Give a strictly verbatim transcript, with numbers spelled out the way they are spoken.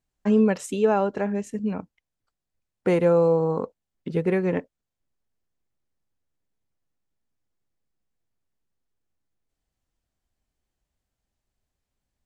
más inmersiva, otras veces no. Pero yo creo que